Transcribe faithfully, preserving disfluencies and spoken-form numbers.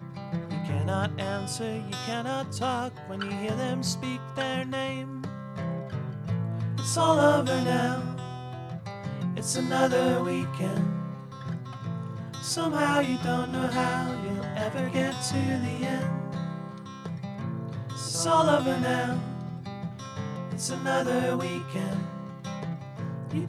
You cannot answer, you cannot talk when you hear them speak their name. It's all over now, it's another weekend. Somehow you don't know how you'll ever get to the end. It's all over now, it's another weekend. You